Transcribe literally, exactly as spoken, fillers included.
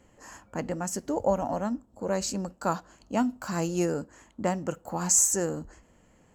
Pada masa tu orang-orang Quraisy Mekah yang kaya dan berkuasa